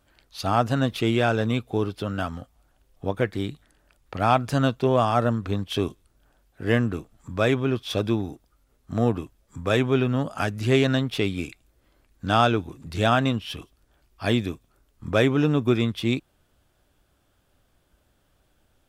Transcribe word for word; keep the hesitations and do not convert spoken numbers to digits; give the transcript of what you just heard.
సాధన చెయ్యాలని కోరుతున్నాము. ఒకటి, ప్రార్థనతో ఆరంభించు. రెండు, బైబిలు చదువు. మూడు, బైబిలును అధ్యయనం చెయ్యి. నాలుగు, ధ్యానించు. ఐదు, బైబిలును గురించి